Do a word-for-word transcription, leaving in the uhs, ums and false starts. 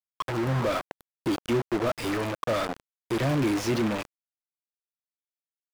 Kayumba ejja okuba ey'omukaaga era ng'eziri mu